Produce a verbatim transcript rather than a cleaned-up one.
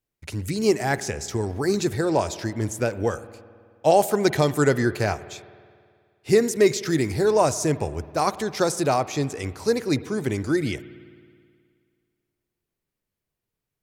Convenient access to a range of hair loss treatments that work, all from the comfort of your couch. Hims makes treating hair loss simple with doctor-trusted options and clinically proven ingredients.